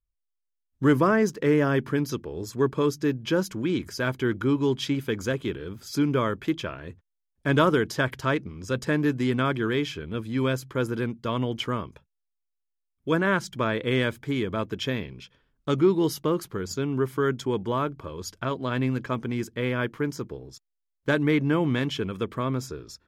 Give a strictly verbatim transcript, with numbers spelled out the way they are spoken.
Revised A I principles were posted just weeks after Google chief executive Sundar Pichai and other tech titans attended the inauguration of U S President Donald Trump. When asked by A F P about the change, a Google spokesperson referred to a blog post outlining the company's A I principles that made no mention of the promises,